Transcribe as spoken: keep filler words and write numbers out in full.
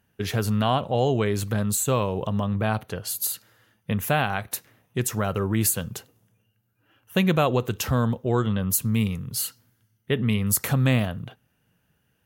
which has not always been so among Baptists. In fact, it's rather recent. Think about what the term ordinance means. It means command.